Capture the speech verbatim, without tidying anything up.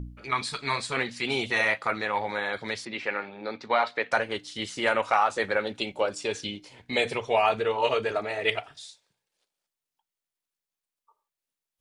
Non, so- non sono infinite, ecco, almeno come, come si dice, non, non ti puoi aspettare che ci siano case veramente in qualsiasi metro quadro dell'America.